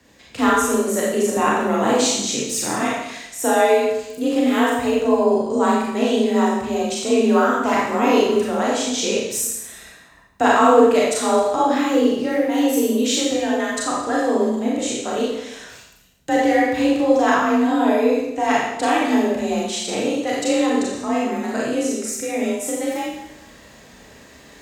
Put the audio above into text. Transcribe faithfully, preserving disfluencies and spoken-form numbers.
Counselling is, is about the relationships, right? So you can have people like me who have a PhD who aren't that great with relationships, but I would get told, oh, hey, you're amazing, you should be on our top level in the membership body. But there are people that I know that don't have a PhD, that do have a diploma and they've got years of experience, and they've